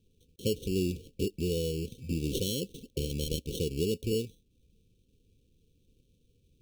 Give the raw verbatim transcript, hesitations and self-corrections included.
Hopefully it will be resolved, and I'd like to say the report.